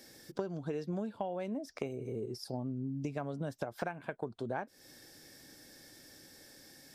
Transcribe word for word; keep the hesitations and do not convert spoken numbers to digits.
tipo de mujeres muy jóvenes que son, digamos, nuestra franja cultural.